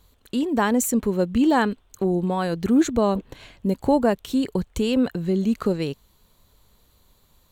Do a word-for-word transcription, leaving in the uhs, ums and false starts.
In danes sem povabila v mojo družbo nekoga, ki o tem veliko ve.